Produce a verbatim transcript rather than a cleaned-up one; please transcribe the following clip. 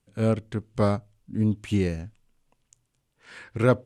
heurte pas une pierre.